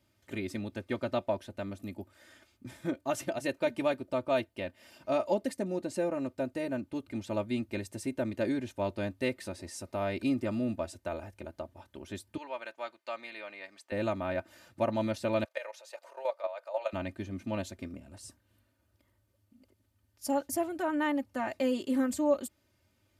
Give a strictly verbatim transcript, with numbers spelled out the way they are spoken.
kriisi, mutta että joka tapauksessa tämmöistä niin kuin asiat kaikki vaikuttaa kaikkeen. Oletteko te muuten seurannut tämän teidän tutkimusalan vinkkelistä sitä, mitä Yhdysvaltojen Teksasissa tai Intian Mumbaissa tällä hetkellä tapahtuu? Siis tulvavedet vaikuttaa miljoonien ihmisten elämään ja varmaan myös sellainen perusasia kuin ruoka on aika olennainen kysymys monessakin mielessä. Sanotaan näin, että ei ihan su-